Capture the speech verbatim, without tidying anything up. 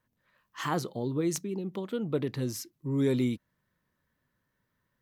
has always been important, but it has really